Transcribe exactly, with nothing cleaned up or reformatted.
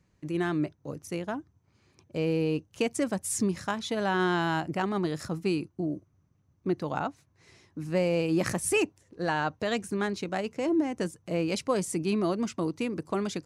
מדינה מאוד צעירה. קצב הצמיחה שלה, גם המרחבי, הוא מטורף, ויחסית לפרק זמן שבה היא קיימת, אז יש פה הישגים מאוד משמעותיים בכל מה